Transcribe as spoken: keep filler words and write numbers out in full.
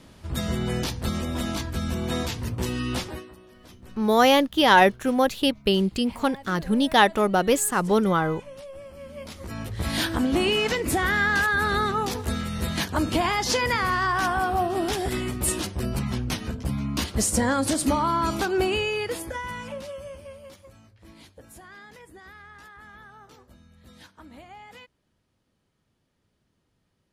মই আনকি আৰ্ট ৰুমত সেই পেইণ্টিংখন আধুনিক আৰ্টৰ বাবে চাব নোৱাৰোঁ।